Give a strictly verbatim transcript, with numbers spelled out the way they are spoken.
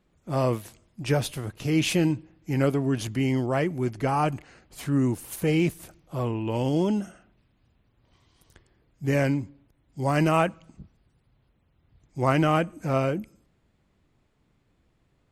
of justification, in other words, being right with God through faith alone, then why not, why not uh,